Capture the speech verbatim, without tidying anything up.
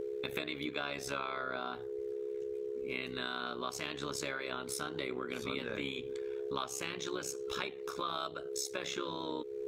If any of you guys are uh, in uh, Los Angeles area on Sunday, we're going to be at the Los Angeles Pipe Club special